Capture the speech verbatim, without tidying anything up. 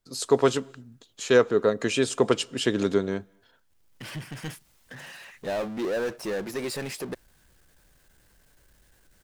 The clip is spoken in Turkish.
skop açıp şey yapıyor kanka. Köşeyi skop açıp bir şekilde dönüyor. Ya bir evet ya. Biz de geçen işte